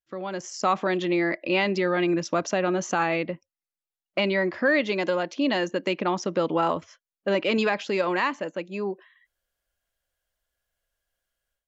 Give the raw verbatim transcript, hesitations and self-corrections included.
for one, a software engineer, and you're running this website on the side, and you're encouraging other Latinas that they can also build wealth, like, and you actually own assets, like you.